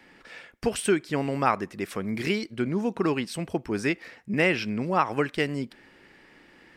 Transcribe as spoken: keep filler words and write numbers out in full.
Pour ceux qui en ont marre des téléphones gris, de nouveaux coloris sont proposés, neige noire volcanique